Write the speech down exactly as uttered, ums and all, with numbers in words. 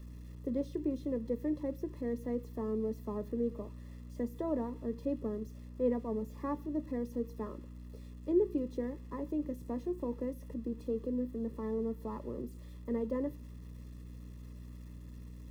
The distribution of different types of parasites found was far from equal. Cestoda, or tapeworms, made up almost half of the parasites found. In the future, I think a special focus could be taken within the phylum of flatworms and identify